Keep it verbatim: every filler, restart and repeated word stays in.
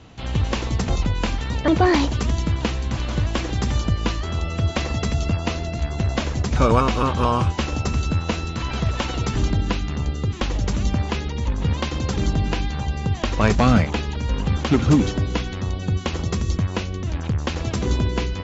Bye-bye. Oh, uh, uh, uh. Bye-bye. Hoot hoot.